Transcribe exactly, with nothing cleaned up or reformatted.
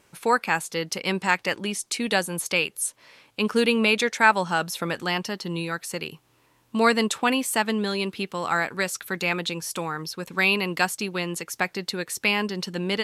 forecasted to impact at least two dozen states, including major travel hubs from Atlanta to New York City. More than twenty-seven million people are at risk for damaging storms, with rain and gusty winds expected to expand into the mid